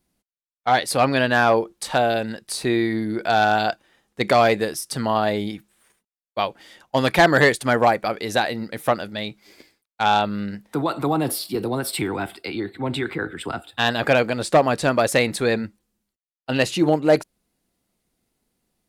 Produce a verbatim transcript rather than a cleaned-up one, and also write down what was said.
All right, so I'm going to now turn to uh, the guy that's to my... Well, on the camera here, it's to my right, but is that in, in front of me? Um, the one, the one that's yeah, the one that's to your left, your one to your character's left. And I'm going to start my turn by saying to him, "Unless you want legs."